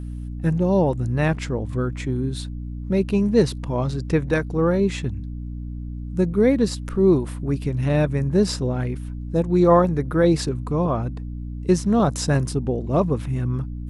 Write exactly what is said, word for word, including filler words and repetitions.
and all the natural virtues, making this positive declaration: the greatest proof we can have in this life that we are in the grace of God is not sensible love of Him,